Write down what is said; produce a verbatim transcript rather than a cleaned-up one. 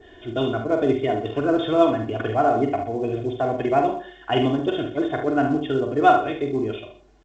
resultado una prueba pericial, después de habérselo dado a una entidad privada, oye, tampoco que les gusta lo privado, hay momentos en los cuales se acuerdan mucho de lo privado, ¿eh? Qué curioso.